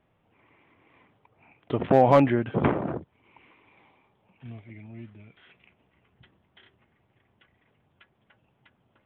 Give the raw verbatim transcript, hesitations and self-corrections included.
to four hundred. I don't know if you can read that.